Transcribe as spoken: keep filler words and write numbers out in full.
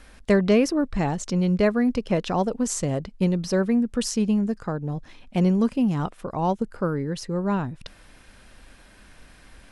Their days were passed in endeavoring to catch all that was said, in observing the proceeding of the cardinal, and in looking out for all the couriers who arrived.